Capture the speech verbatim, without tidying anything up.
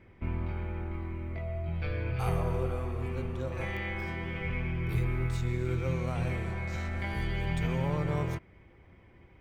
Out of the dark into the light, the dawn of